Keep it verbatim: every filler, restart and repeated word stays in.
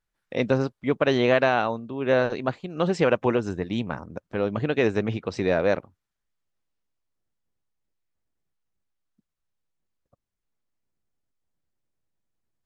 Entonces, yo para llegar a Honduras, imagino, no sé si habrá pueblos desde Lima, pero imagino que desde México sí debe haber.